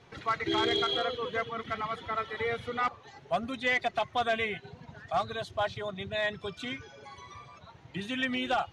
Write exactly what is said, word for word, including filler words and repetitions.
Party కార్యకర్తలకు హృదయపూర్వక నమస్కారం తెలియజేస్తున్నాం. బంద్ చేయక తప్పదని కాంగ్రెస్ పార్టీ నిర్ణయానికి వచ్చి డీజిల్ మీద